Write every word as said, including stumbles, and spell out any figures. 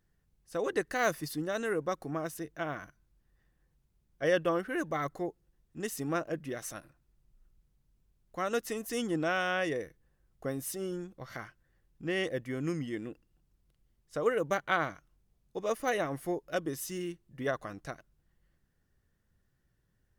Sɛ wode kaa fi Sunya ne reba Kumase a, ɛyɛ dɔnhwere baako ne sima aduasa. Kwan no tenten nyinaa yɛ kwansin ɔha ne aduonu mmienu. Sɛ woreba a, wobɛfa Yamfo abesi Dua Kwanta.